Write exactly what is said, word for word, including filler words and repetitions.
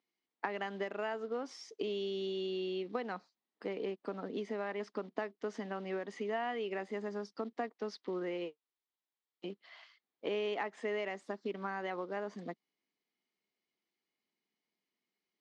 a grandes rasgos y bueno, que, eh, hice varios contactos en la universidad y gracias a esos contactos pude eh, eh, acceder a esta firma de abogados en la